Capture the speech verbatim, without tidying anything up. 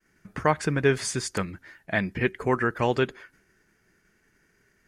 approximative system, and Pitt-Corder called it